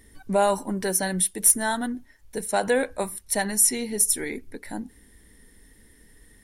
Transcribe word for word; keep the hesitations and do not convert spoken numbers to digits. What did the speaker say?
war auch unter seinem Spitznamen „The Father of Tennessee History“ bekannt.